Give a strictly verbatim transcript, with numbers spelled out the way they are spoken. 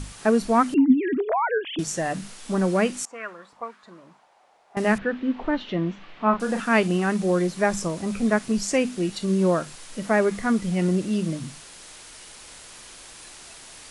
I was walking near the water, she said, when a white sailor spoke to me, and after a few questions, offered to hide me on board his vessel and conduct me safely to New York if I would come to him in the evening.